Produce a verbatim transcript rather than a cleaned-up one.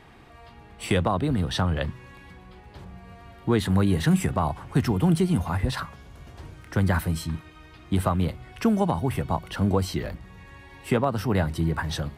雪豹并没有伤人。为什么野生雪豹会主动接近滑雪场？专家分析，一方面，中国保护雪豹成果喜人，雪豹的数量节节攀升；